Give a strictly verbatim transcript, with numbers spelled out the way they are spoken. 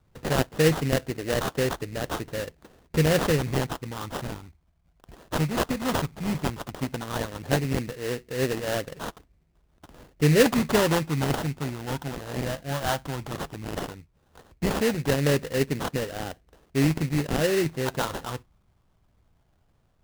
that stay connected to that stay connected to can also enhance the monsoon. So this gives us a few things to keep an eye on heading into early August. For more detailed information for your local area or outdoor destination, be sure to download the OpenSnow app, where you can view hourly forecasts out